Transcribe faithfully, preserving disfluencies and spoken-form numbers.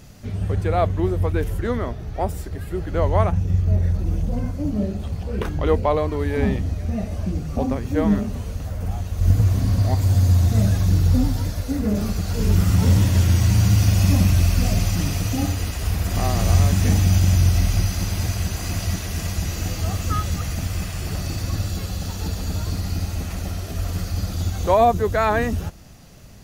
Vou tirar a blusa, fazer frio, meu. Nossa, que frio que deu agora. Olha o palão do I aí. Olha o dajão, meu. Nossa. Caraca. Top o carro, hein?